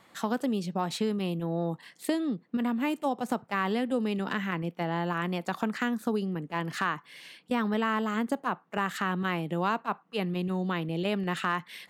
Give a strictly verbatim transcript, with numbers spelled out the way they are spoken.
เขาก็จะมีเฉพาะชื่อเมนูซึ่งมันทำให้ตัวประสบการณ์เลือกดูเมนูอาหารในแต่ละร้านเนี่ยจะค่อนข้างสวิงเหมือนกันค่ะอย่างเวลาร้านจะปรับราคาใหม่หรือว่าปรับเปลี่ยนเมนูใหม่ในเล่มนะคะ